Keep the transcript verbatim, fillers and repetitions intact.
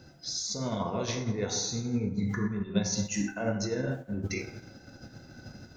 Sant Rajendra Singh est diplômé de l'Institut indien de Tehri.